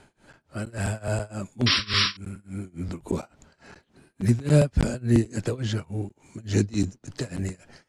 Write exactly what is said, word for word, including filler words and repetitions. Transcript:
أنا ممكن ندركوها. لذا فأني أتوجه من جديد بالتهنئة